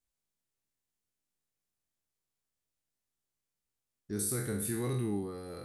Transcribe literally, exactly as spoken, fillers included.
يسا كان في برضو